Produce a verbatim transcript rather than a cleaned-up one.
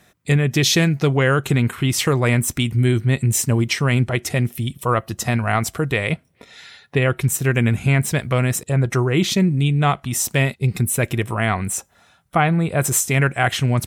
In addition, the wearer can increase her land speed movement in snowy terrain by ten feet for up to ten rounds per day. They are considered an enhancement bonus, and the duration need not be spent in consecutive rounds. Finally, as a standard action once